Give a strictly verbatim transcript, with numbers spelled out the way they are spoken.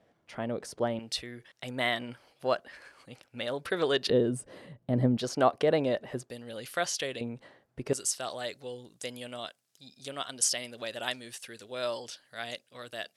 trying to explain to a man what like male privilege is, and him just not getting it has been really frustrating, because it's felt like, well, then you're not you're not understanding the way that I move through the world, right? Or that